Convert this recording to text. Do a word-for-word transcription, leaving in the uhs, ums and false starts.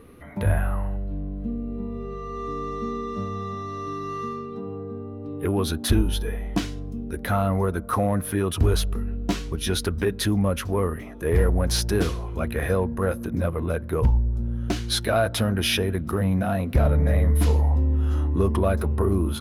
down. It was a Tuesday, the kind where the cornfields whispered. With just a bit too much worry, the air went still, like a held breath that never let go. Sky turned a shade of green I ain't got a name for. Looked like a bruise